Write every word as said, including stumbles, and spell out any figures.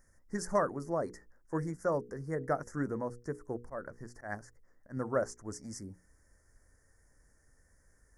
His heart was light, for he felt that he had got through the most difficult part of his task, and the rest was easy.